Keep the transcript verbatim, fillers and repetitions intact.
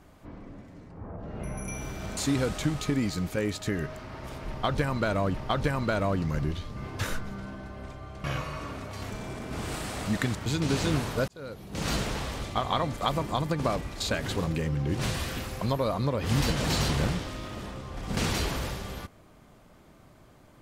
See her two titties in phase two. I'll down bat all you. I'll down bat all you, my dude. You can. This isn't. This isn't. That's a. I, I don't. I don't. I don't think about sex when I'm gaming, dude. I'm not a. I'm not a heathenist, you know.